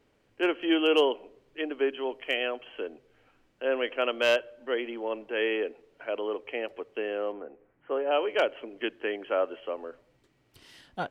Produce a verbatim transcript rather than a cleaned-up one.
did a few little individual camps, and then we kind of met Brady one day and had a little camp with them. And so, yeah, we got some good things out of the summer. Uh,